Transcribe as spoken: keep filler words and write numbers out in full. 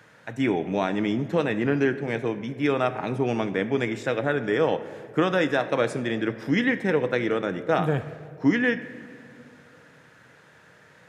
라디오 뭐 아니면 인터넷 이런 데를 통해서 미디어나 방송을 막 내보내기 시작을 하는데요. 그러다 이제 아까 말씀드린 대로 구일일 테러가 딱 일어나니까 네. 구일일